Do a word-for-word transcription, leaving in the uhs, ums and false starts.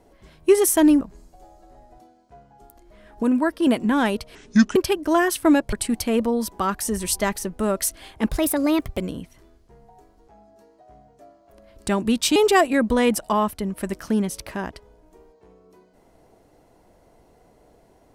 Use a sunny. When working at night, you can take glass from a or two tables, boxes, or stacks of books and place a lamp beneath. Don't be change out your blades often for the cleanest cut.